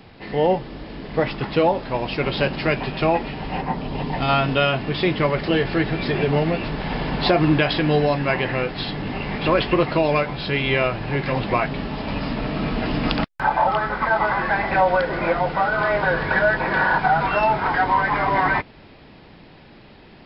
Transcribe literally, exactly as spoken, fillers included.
Flow, press to torque, or should I say tread to torque, and uh, we seem to have a clear frequency at the moment, seven decimal one megahertz. So let's put a call out and see uh, who comes back.